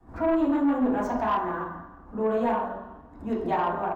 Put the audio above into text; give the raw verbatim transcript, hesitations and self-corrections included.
ช่วงนี้มันวันหยุดราชการนะรู้หรือยังหยุดยาวด้วย